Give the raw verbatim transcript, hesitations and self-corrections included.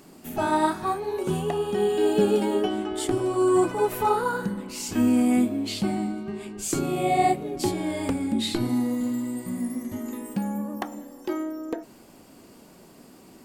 放映诸佛现身现真身。